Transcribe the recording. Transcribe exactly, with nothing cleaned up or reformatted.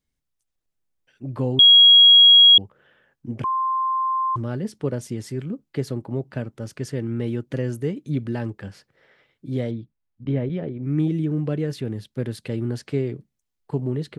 Go, males, por así decirlo, que son como cartas que se ven medio tres D y blancas. Y ahí, de ahí hay mil y un variaciones, pero es que hay unas que comunes que